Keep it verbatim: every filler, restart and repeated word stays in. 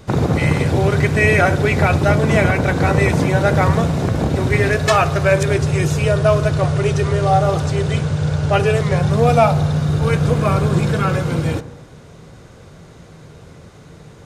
ਤੇ ਹੋਰ ਕਿਤੇ ਹਰ ਕੋਈ ਕਰਦਾ ਵੀ ਨਹੀਂ ਹੈਗਾ ਟਰੱਕਾਂ ਦੇ ਏਸੀਆਂ ਦਾ ਕੰਮ, ਕਿਉਂਕਿ ਜਿਹੜੇ ਭਾਰਤ ਬੈਂਚ ਵਿੱਚ ਏ ਸੀ ਆਉਂਦਾ ਉਹ ਤਾਂ ਕੰਪਨੀ ਜ਼ਿੰਮੇਵਾਰ ਆ ਉਸ ਚੀਜ਼ ਦੀ, ਪਰ ਜਿਹੜੇ ਮੈਨੂਅਲ ਆ ਉਹ ਇੱਥੋਂ ਬਾਹਰੋਂ ਹੀ ਕਰਾਉਣੇ ਪੈਂਦੇ ਨੇ।